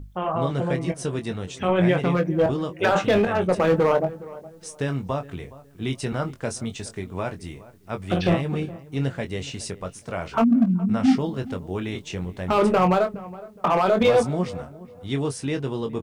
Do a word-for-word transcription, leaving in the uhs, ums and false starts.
Но находиться в одиночной камере было очень утомительно. Стэн Бакли, лейтенант космической гвардии, обвиняемый и находящийся под стражей, нашел это более чем утомительно. Возможно, его следовало бы